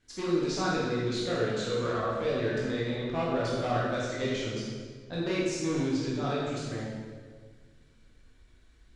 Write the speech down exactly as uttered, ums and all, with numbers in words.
feeling decidedly discouraged over our failure to make any progress with our investigations, and Bates' news did not interest me.